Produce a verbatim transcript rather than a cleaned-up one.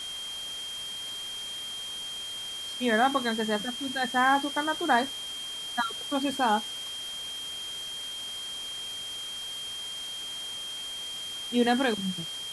Sí, ¿verdad? Porque aunque sea esa fruta, esa azúcar natural, está procesada. Y una pregunta.